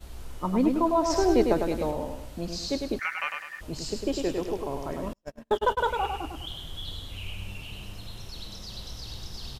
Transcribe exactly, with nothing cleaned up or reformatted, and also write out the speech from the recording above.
アメリカは住んでたけど、ミシシッピ、ミシシッピ州どこかわかります？